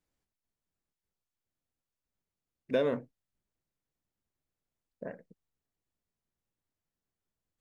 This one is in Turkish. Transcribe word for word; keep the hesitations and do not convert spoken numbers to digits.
Değil mi? Yani